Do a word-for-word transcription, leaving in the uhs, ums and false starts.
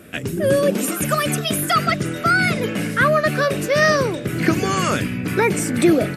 Ooh, this is going to be so much fun! I want to come too! Come on! Let's do it.